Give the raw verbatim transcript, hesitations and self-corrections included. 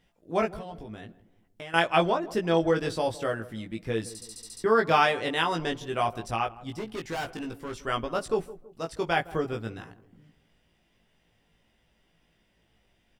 What a compliment. And I, I wanted to know where this all started for you, because you're a guy, and Alan mentioned it off the top, you did get drafted in the first round, but let's go let's go back further than that.